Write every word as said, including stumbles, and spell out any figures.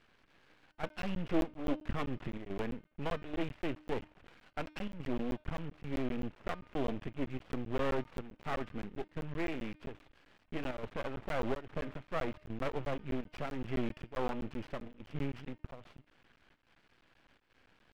An angel will come to you, and my belief is this: an angel will come to you in some form to give you some words of encouragement that can really just, you know, as I say, a word of sense of phrase can motivate you and challenge you to go on and do something hugely possible.